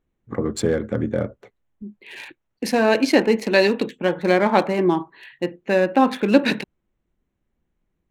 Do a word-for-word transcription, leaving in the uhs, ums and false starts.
produtseerida videot. Sa ise tõid selle jutuks praegu selle raha teema, et tahaks küll lõpetada